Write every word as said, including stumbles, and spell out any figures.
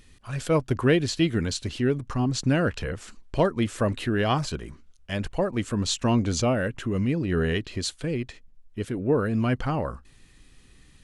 I felt the greatest eagerness to hear the promised narrative, partly from curiosity, and partly from a strong desire to ameliorate his fate if it were in my power.